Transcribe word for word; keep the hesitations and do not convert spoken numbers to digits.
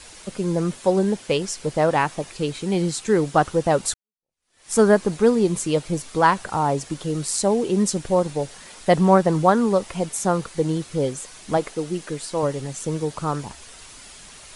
looking them full in the face without affectation, it is true, but without scruple, so that the brilliancy of his black eyes became so insupportable that more than one look had sunk beneath his, like the weaker sword in a single combat.